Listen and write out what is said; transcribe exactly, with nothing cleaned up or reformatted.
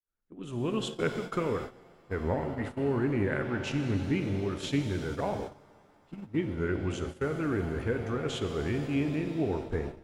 It was a little speck of color, and long before any average human being would have seen it at all, he knew that it was a feather in the headdress of an Indian in war paint.